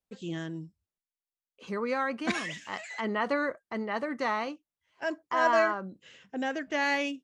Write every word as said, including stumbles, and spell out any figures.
again. Here we are again. another another day. Another um, another day.